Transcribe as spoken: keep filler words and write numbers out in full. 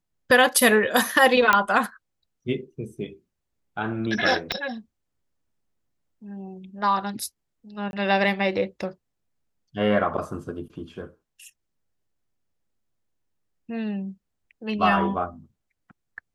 Però c'ero arrivata. Sì, sì, sì. Annibale. Mm, No, non, c- non l'avrei mai detto. Era abbastanza difficile. Mm, Vai, Vediamo. vai.